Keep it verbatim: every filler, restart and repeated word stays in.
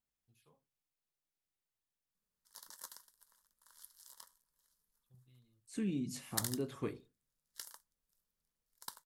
你说，兄弟，最长的腿，